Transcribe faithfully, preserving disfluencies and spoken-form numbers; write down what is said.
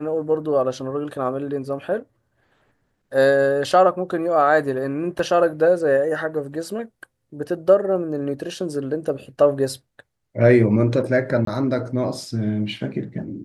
نقول برضو علشان الراجل كان عامل لي نظام حلو. آه، شعرك ممكن يقع عادي، لان انت شعرك ده زي اي حاجه في جسمك، بتتضرر من النيوتريشنز اللي انت بتحطها في جسمك. ايوه، ما انت تلاقي كان عندك نقص، آه، مش فاكر كان